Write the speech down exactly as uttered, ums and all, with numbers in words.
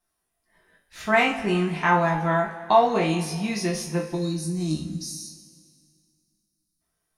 Franklin, however, always uses the boys' names.